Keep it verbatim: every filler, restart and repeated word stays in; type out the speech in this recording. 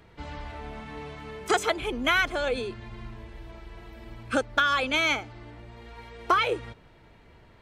ถ้าฉันเห็นหน้าเธออีกเธอตายแน่ไป